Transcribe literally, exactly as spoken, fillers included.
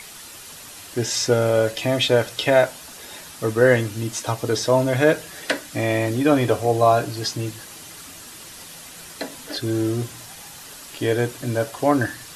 This uh, camshaft cap or bearing meets top of the cylinder head, and you don't need a whole lot, you just need to get it in that corner.